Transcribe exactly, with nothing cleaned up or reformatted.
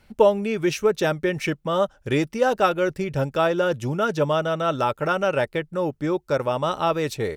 પોંગની વિશ્વ ચેમ્પિયનશિપમાં રેતિયા કાગળથી ઢંકાયેલા જૂના જમાનાના લાકડાના રેકેટનો ઉપયોગ કરવામાં આવે છે.